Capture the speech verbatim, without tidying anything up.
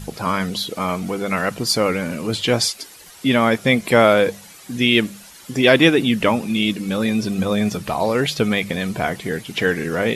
times um, within our episode, and it was just, you know, I think uh, the the idea that you don't need millions and millions of dollars to make an impact here to charity, right?